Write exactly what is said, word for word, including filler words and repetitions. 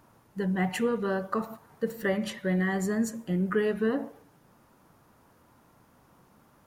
The mature work of the French Renaissance engraver.